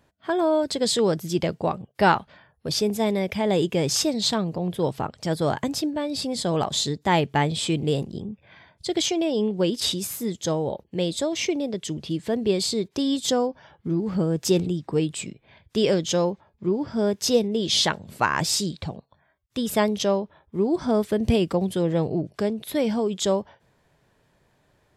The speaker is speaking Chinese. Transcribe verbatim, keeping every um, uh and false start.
Hello， 这个是我自己的广告。我现在呢开了一个线上工作坊，叫做安亲班新手老师代班训练营。这个训练营为期四周哦，每周训练的主题分别是：第一周如何建立规矩，第二周如何建立赏罚系统，第三周如何分配工作任务，跟最后一周